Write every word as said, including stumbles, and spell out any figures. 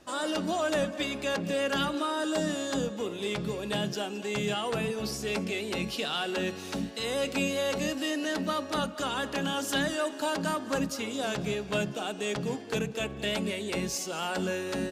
माल भोले P के तेरा माल बुल्ली को न जंदी आवे उससे के ये ख्याल एक एक दिन बाबा काटना से औखा का बर्छी आगे बता दे कुकर कटेंगे ये साल।